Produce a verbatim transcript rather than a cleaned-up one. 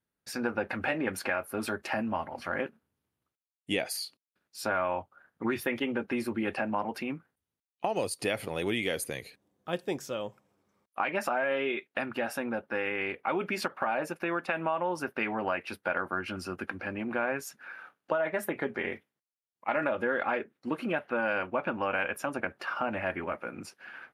into the Compendium Scouts, those are ten models, right? Yes. So, are we thinking that these will be a ten model team? Almost definitely. What do you guys think? I think so. I guess I am guessing that they... I would be surprised if they were ten models, if they were like just better versions of the Compendium guys. But I guess they could be. I don't know. They're I looking at the weapon loadout, it sounds like a ton of heavy weapons.